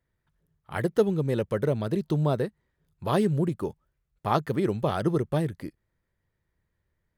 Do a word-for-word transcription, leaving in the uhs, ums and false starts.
அடுத்தவங்க மேல படுற மாதிரி தும்மாத. வாய மூடிக்கோ. பாக்கவே ரொம்ப அருவருப்பா இருக்கு.